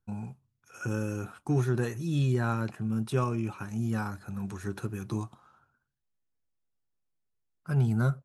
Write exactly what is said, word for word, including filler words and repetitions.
嗯，呃，故事的意义呀，什么教育含义呀，可能不是特别多。那你呢？